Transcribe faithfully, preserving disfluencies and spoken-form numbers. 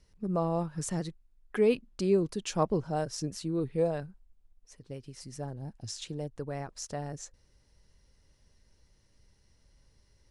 "Mamma has had a great deal to trouble her since you were here," said Lady Susanna as she led the way upstairs.